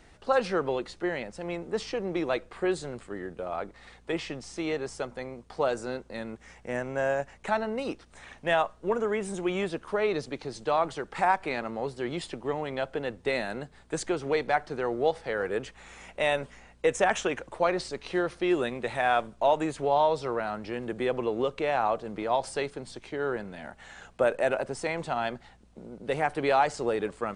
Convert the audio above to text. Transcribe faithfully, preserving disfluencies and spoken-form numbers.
pleasurable experience. I mean, this shouldn't be like prison for your dog. They should see it as something pleasant and, and uh, kind of neat. Now, one of the reasons we use a crate is because dogs are pack animals. They're used to growing up in a den. This goes way back to their wolf heritage. And it's actually quite a secure feeling to have all these walls around you and to be able to look out and be all safe and secure in there. But at, at the same time, they have to be isolated from